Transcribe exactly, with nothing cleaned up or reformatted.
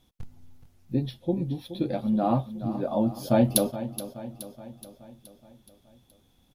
Den Sprung durfte er nach dieser Auszeit laut